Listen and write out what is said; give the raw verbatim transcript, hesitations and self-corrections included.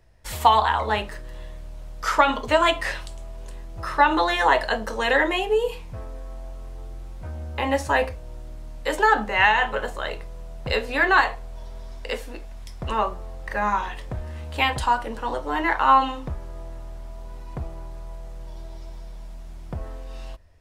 fall out, like crumble. They're like crumbly, like a glitter maybe. And it's like, it's not bad, but it's like, if you're not, if, oh God, can't talk and put on lip liner. Um,